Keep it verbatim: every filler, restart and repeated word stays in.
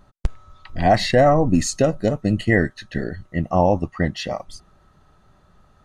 I shall be stuck up in caricature in all the print shops.